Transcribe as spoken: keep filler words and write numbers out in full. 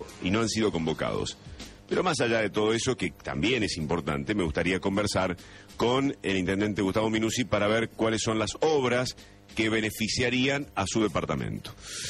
y no han sido convocados. Pero más allá de todo eso, que también es importante, me gustaría conversar con el intendente Gustavo Minucci para ver cuáles son las obras que beneficiarían a su departamento.